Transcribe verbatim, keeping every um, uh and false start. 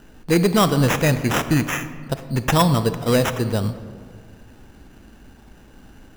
They did not understand his speech, but the tone of it arrested them.